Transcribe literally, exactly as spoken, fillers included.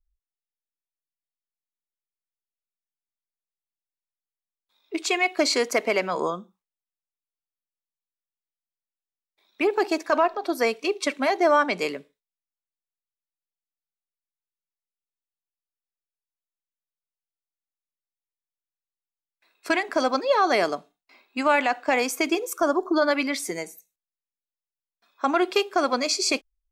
üç yemek kaşığı tepeleme un, bir paket kabartma tozu ekleyip çırpmaya devam edelim. Fırın kalıbını yağlayalım. Yuvarlak, kare istediğiniz kalıbı kullanabilirsiniz. Hamuru kek kalıbına eşit şekilde